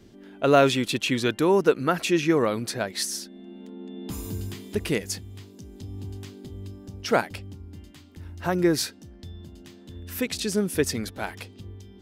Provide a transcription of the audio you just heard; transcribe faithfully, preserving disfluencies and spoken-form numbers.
allows you to choose a door that matches your own tastes. The kit. Track. Hangers. Fixtures and fittings pack.